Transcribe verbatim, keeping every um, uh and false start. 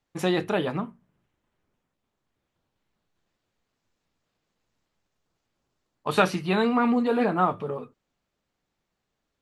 Seis estrellas, ¿no? O sea, si tienen más mundiales ganados, pero